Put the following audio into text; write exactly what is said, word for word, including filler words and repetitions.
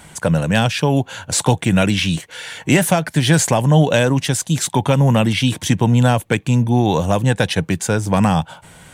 s Kamilem Jášou, skoky na lyžích. Je fakt, že slavnou éru českých skokanů na lyžích připomíná v Pekingu hlavně ta čepice zvaná